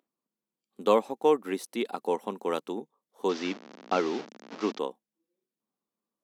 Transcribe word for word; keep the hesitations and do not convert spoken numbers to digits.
দৰ্শকৰ দৃষ্টি আকৰ্ষণ কৰাটো সজীৱ আৰু দ্ৰুত।